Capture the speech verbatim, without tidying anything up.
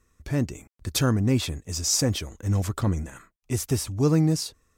Pending, determination is essential in overcoming them. It's this willingness,